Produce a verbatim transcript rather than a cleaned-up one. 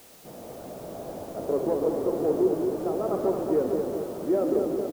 A trocou a posição com o está lá na ponta esquerda. Leandro.